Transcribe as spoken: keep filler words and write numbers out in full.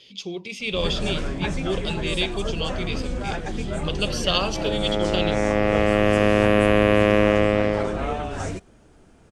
छोटी सी रोशनी एक घोर अंधेरे को चुनौती दे सकती है। मतलब साहस कभी भी छोटा नहीं होता।